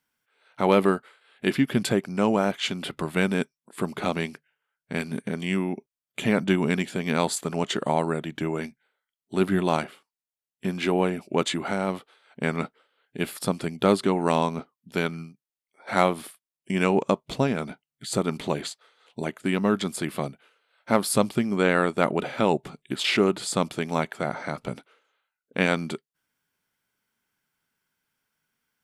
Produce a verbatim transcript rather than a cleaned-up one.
However, if you can take no action to prevent it from coming, and, and you can't do anything else than what you're already doing, live your life. Enjoy what you have, and if something does go wrong, then have, you know, a plan set in place, like the emergency fund. Have something there that would help should something like that happen. And